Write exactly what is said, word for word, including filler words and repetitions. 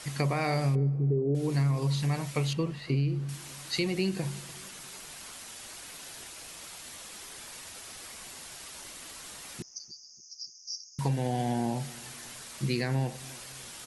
Capaz de una o dos semanas para el sur, sí, sí me tinca. Como, digamos,